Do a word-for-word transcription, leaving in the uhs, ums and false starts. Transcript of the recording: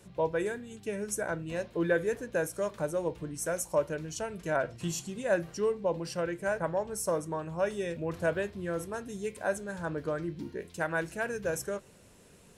با بیان اینکه حفظ امنیت اولویت دستگاه قضا و پلیس است، خاطر نشان کرد پیشگیری از جرم با مشارکت تمام سازمان‌های مرتبط نیازمند یک عزم همگانی بوده که عملکرد دستگاه